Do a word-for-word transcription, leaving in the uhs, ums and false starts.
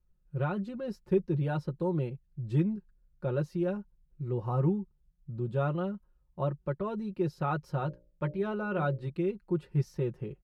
राज्य में स्थित रियासतों में जींद, कलसिया, लोहारू, दुजाना और पटौदी के साथ साथ पटियाला राज्य के कुछ हिस्से थे।